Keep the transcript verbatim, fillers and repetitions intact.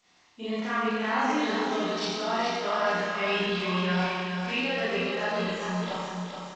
In entrambi i casi fu il suo vincitore Torad Hayes junior, figlio del deputato defunto.